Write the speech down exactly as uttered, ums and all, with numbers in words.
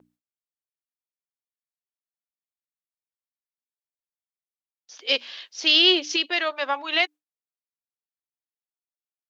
S eh, sí, sí, pero me va muy len